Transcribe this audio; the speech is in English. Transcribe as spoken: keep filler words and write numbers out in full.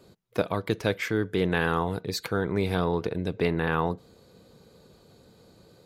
The Architecture Biennale is currently held in the Biennale